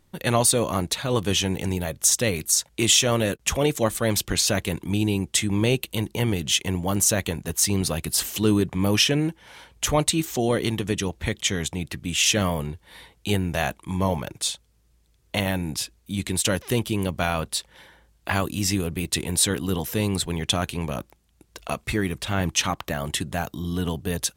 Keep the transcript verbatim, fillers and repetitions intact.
and also on television in the United States, is shown at twenty-four frames per second, meaning to make an image in one second that seems like it's fluid motion, twenty-four individual pictures need to be shown in that moment. And you can start thinking about how easy it would be to insert little things when you're talking about a period of time chopped down to that little bit